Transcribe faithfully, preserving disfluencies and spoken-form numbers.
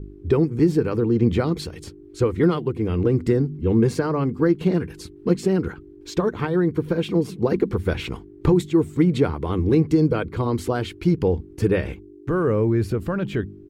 don't visit other leading job sites. So if you're not looking on LinkedIn, you'll miss out on great candidates like Sandra. Start hiring professionals like a professional. Post your free job on linkedin dot com slash people today. Burrow is a furniture...